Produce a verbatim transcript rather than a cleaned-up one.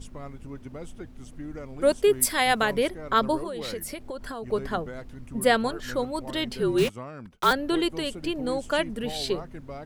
প্রতিচ্ছায়াবাদের আবহ এসেছে কোথাও কোথাও, যেমন সমুদ্রের ঢেউয়ে আন্দোলিত একটি নৌকার দৃশ্যে।